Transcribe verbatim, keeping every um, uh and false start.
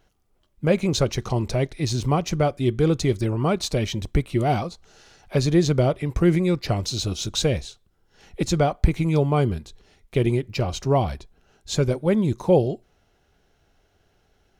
Making such a contact is as much about the ability of the remote station to pick you out as it is about improving your chances of success. It's about picking your moment, getting it just right, so that when you call,